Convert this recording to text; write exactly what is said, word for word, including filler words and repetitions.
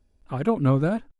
I don't know that.